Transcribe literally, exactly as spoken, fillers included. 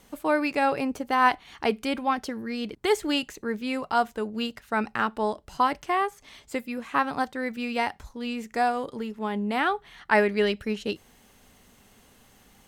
Before we go into that, I did want to read this week's review of the week from Apple Podcasts. So if you haven't left a review yet, please go leave one now. I would really appreciate